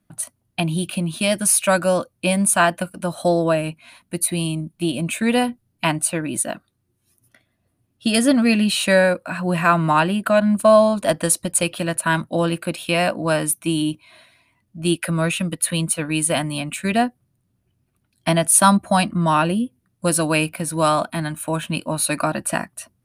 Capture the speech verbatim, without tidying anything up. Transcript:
and he can hear the struggle inside the, the hallway between the intruder and Teresa. He isn't really sure how, how Marley got involved at this particular time. All he could hear was the, the commotion between Teresa and the intruder. And at some point, Marley was awake as well and unfortunately also got attacked.